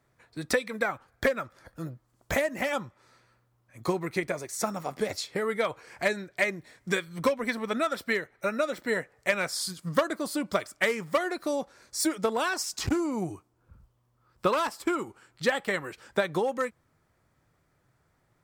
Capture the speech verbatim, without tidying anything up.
So take him down, pin him, and pin him. And Goldberg kicked out. I was like, son of a bitch. Here we go. And and the Goldberg hits him with another spear, and another spear, and a s- vertical suplex. A vertical su- The last two, the last two jackhammers that Goldberg